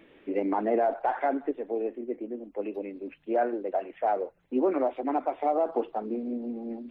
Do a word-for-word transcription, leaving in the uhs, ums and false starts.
y de manera tajante se puede decir que tienen un polígono industrial legalizado. Y bueno, la semana pasada pues también